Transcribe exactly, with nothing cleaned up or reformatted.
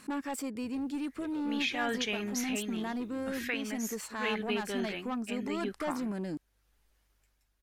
Michelle James Haney, a famous railway building in the Yukon.